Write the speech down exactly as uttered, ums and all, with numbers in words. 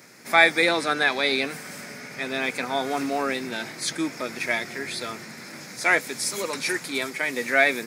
Five bales on that wagon, and then I can haul one more in the scoop of the tractor. So sorry if it's a little jerky. I'm trying to drive and